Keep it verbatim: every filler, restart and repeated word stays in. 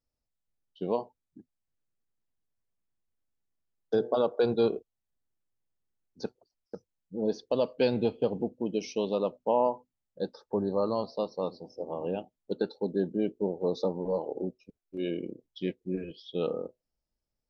Tu vois? C'est pas la peine de, c'est c'est- ouais, c'est pas la peine de faire beaucoup de choses à la fois. Être polyvalent, ça, ça, ça sert à rien. Peut-être au début pour euh, savoir où tu, tu es plus, euh,